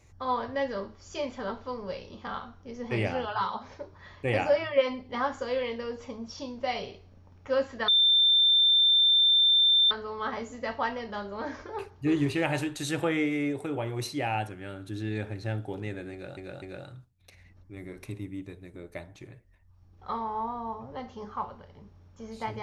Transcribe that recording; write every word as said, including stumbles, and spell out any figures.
哦，那种现场的氛围哈，就是很对呀，热闹，对那所呀，有人，然后所有人都沉浸在歌词当当中吗？还是在欢乐当中？有有些人还是就是会会玩游戏啊，怎么样？就是很像国内的那个那个那个那个 K T V 的那个感觉。哦，那挺好的，就是大是。家。